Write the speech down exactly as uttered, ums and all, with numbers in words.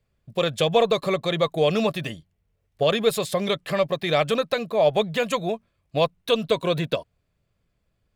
ଉପରେ ଜବରଦଖଲ କରିବାକୁ ଅନୁମତି ଦେଇ ପରିବେଶ ସଂରକ୍ଷଣ ପ୍ରତି ରାଜନେତାଙ୍କ ଅବଜ୍ଞା ଯୋଗୁଁ ମୁଁ ଅତ୍ୟନ୍ତ କ୍ରୋଧିତ।